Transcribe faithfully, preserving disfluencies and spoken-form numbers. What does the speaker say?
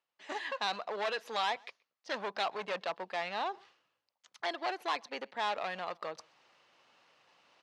um, what it's like to hook up with your doppelganger, and what it's like to be the proud owner of God's